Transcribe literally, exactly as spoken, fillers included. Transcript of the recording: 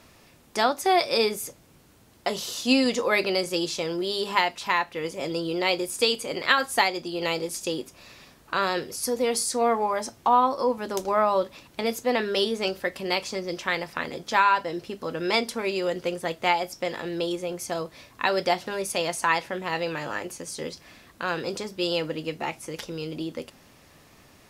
Delta is a huge organization. We have chapters in the United States and outside of the United States. Um, so there's sorors all over the world, and it's been amazing for connections and trying to find a job and people to mentor you and things like that. It's been amazing. So I would definitely say, aside from having my line sisters um, and just being able to give back to the community, the